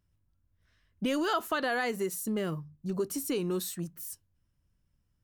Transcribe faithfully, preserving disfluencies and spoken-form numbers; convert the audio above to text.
The way ofada rice dey smell, you go think say e no sweet.